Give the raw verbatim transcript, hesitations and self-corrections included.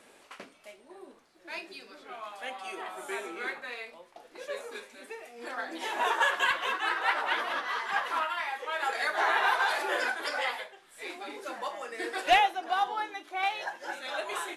Thank you. Thank you, Michelle. Thank you for being here. Happy birthday. Big sister. All right. There's a bubble in the cake. Let me see.